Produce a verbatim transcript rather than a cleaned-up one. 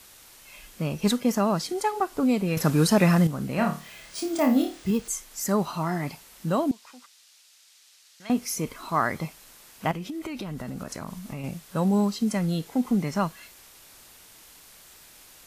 네, 계속해서 심장박동에 대해서 묘사를 하는 건데요. 심장이 beats so hard. 너무 쿵 makes it hard. 나를 힘들게 한다는 거죠. 네, 너무 심장이 쿵쿵대서